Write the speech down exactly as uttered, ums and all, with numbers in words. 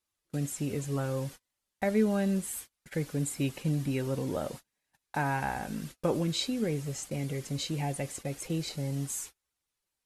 frequency is low. Everyone's frequency can be a little low. Um, but when she raises standards and she has expectations,